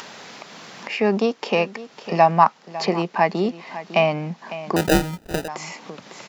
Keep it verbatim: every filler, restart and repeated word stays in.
Sugee Cake Lemak Cili Padi and Gudeg Putih